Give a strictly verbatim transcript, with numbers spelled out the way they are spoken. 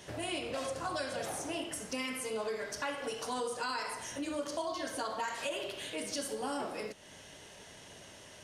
Hey, those colors are snakes dancing over your tightly closed eyes, and you will have told yourself that ache is just love.